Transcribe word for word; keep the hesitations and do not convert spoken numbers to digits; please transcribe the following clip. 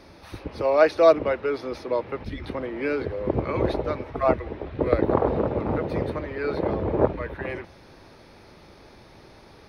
So I started my business about fifteen, twenty years ago. I always done private work, but fifteen, twenty years ago, my creative